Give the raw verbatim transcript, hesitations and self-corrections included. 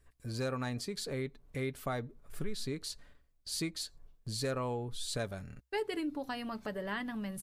zero nine six eight, eight five three six, six zero seven. Pwede rin po kayo magpadala ng mensahe